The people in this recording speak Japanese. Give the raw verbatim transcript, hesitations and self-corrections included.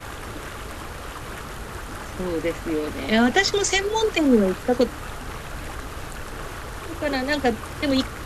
そうですよね。私も専門店には行ったことだからなんか、でもい